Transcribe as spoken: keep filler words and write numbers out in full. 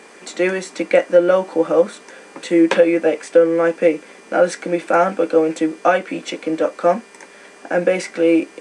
to do is to get the local host to tell you the external I P. Now this can be found by going to I P chicken dot com, and basically